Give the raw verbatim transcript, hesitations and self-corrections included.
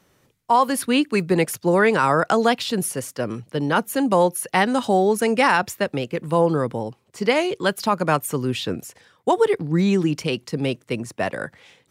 All this week, we've been exploring our election system, the nuts and bolts and the holes and gaps that make it vulnerable. Today, let's talk about solutions. What would it really take to make things better?